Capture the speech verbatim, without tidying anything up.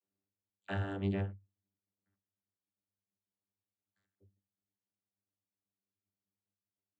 Ah, mira.